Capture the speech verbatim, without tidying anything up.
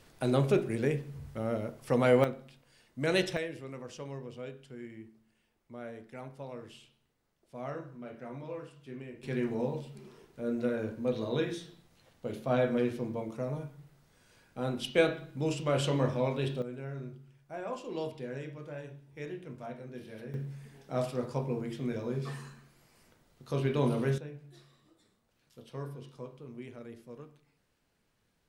I loved it, really. Uh, from I went many times whenever summer was out to my grandfather's farm, my grandmother's, Jimmy and Kitty Walls, and uh, Mid-Lilies, about five miles from Buncrana, and spent most of my summer holidays down there. And I also loved Derry, but I hated coming back into Derry after a couple of weeks in the Illies, because we'd done everything. The turf was cut and we had to foot it.